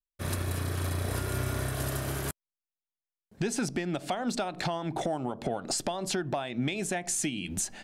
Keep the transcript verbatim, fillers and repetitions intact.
This has been the Farms dot com Corn Report, sponsored by Maizex Seeds.